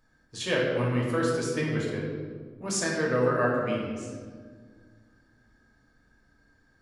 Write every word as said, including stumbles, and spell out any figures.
The ship, when we first distinguished it, was centered over Archimedes.